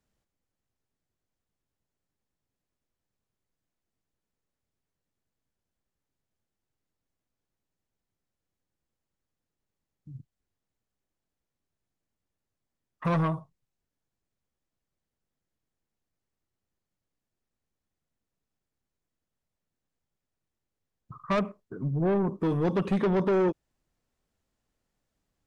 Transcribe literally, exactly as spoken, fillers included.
हाँ हाँ। हाँ वो तो वो तो ठीक है, वो तो